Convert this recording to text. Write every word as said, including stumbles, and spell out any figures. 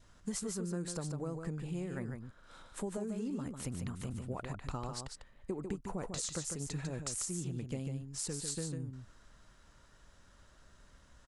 This was a most unwelcome hearing, for though he might think nothing of what had passed, it would be quite distressing to her to see him again so soon.